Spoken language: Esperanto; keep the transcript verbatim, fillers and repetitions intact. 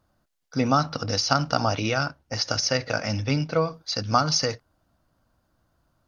Klimato de Santa Maria estas seka en vintro, sed malseka.